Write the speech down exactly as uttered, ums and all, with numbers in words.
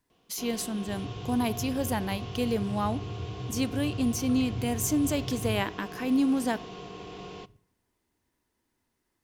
एस'सिएशनजों गनायथि होजानाय गेलेमुआव जिब्रै इन्सिनि देरसिन जायखिजाया आखाइनि मुजा